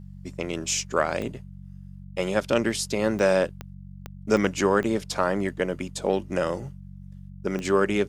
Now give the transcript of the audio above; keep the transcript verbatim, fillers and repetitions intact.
everything in stride. And you have to understand that the majority of time you're going to be told no. The majority of